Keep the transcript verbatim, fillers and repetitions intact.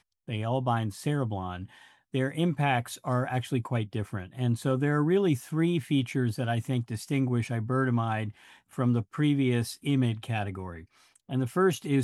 they all bind cereblon, their impacts are actually quite different. And so there are really three features that I think distinguish iberdomide from the previous I M I D category. And the first is